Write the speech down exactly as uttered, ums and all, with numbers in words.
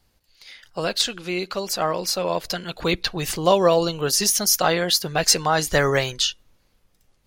Electric vehicles are also often equipped with low rolling resistance tires to maximize their range.